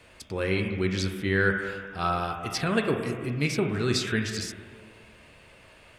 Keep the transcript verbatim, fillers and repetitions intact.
Blade, Wages of Fear. Uh, it's kind of like a. It, it makes a really strange dis-